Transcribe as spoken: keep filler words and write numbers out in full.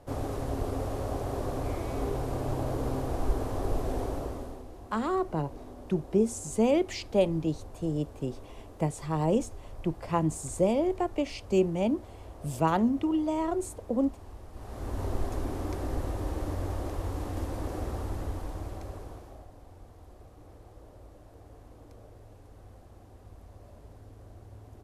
Aber du bist selbstständig tätig. Das heißt, du kannst selber bestimmen, wann du lernst und